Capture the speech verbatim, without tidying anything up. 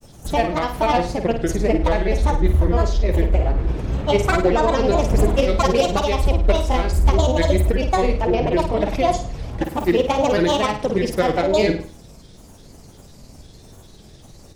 certa fase procedimentales audífonos, etcétera. Están colaborando también varias empresas, también del distrito y también de los colegios, que facilitan de manera altruista también